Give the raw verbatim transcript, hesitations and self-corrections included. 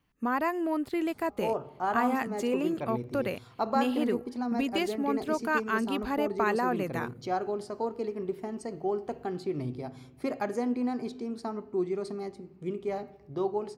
ᱢᱟᱨᱟᱝ ᱢᱚᱱᱛᱨᱤ ᱞᱮᱠᱟᱛᱮ ᱟᱭᱟᱜ ᱡᱮᱞᱮᱧ ᱚᱠᱛᱚ ᱨᱮ नेहरू विदेश मंत्रों का आंगीभारे पालाव लेदा। चार गोल स्कोर के लेकिन डिफेंस से गोल तक कंसीड नहीं किया। फिर अर्जेंटीना इस टीम के सामने टू जीरो से मैच विन किया है, दो गोल